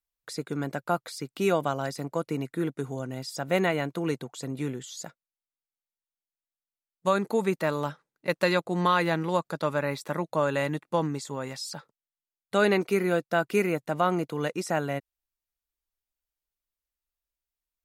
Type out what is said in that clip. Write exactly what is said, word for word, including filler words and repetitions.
kaksikymmentäkaksi kiovalaisen kotini kylpyhuoneessa Venäjän tulituksen jylyssä. Voin kuvitella, että joku Maajan luokkatovereista rukoilee nyt pommisuojassa. Toinen kirjoittaa kirjettä vangitulle isälleen